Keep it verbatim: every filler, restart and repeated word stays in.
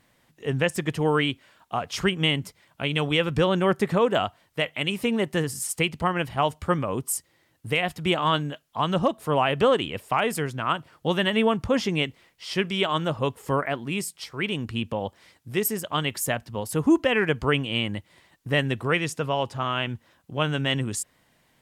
investigatory uh, treatment. Uh, you know, we have a bill in North Dakota that anything that the State Department of Health promotes, they have to be on, on the hook for liability. If Pfizer's not, well, then anyone pushing it should be on the hook for at least treating people. This is unacceptable. So who better to bring in than the greatest of all time, one of the men who's